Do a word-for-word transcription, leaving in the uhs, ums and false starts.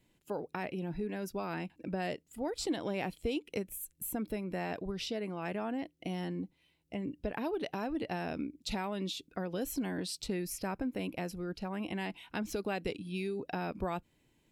for, you know, who knows why. But fortunately, I think it's something that we're shedding light on it. And, and, but I would, I would um, challenge our listeners to stop and think as we were telling. And I, I'm so glad that you uh, brought